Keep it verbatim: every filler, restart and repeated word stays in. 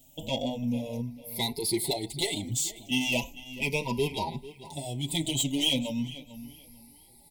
om uh, Fantasy Flight Games. Ja, i denna bubblan. Uh, vi tänkte också gå igenom